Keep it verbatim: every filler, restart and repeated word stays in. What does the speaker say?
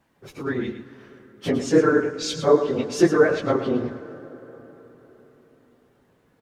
Three, considered smoking, cigarette smoking